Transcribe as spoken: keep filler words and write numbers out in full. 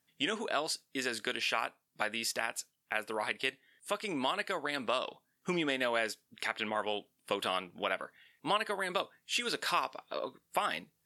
You know who else is as good a shot by these stats as the Rawhide Kid? Fucking Monica Rambeau, whom you may know as Captain Marvel, Photon, whatever. Monica Rambeau. She was a cop. Oh, fine.